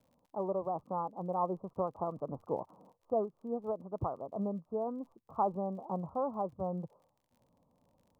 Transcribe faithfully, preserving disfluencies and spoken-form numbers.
a little restaurant, and then all these historic homes and the school. So she has rented an apartment. And then Jim's cousin and her husband